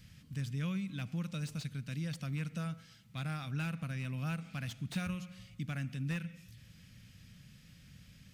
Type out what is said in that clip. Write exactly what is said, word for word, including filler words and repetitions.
Desde hoy, la puerta de esta Secretaría está abierta para hablar, para dialogar, para escucharos y para entender